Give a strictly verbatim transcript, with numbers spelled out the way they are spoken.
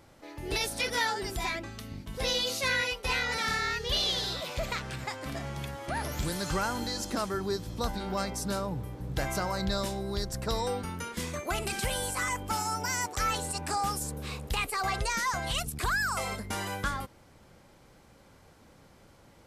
Mister Golden Sun, please shine down on me. When the ground is covered with fluffy white snow, that's how I know it's cold. When the trees are full of icicles, that's how I know it's cold. I'll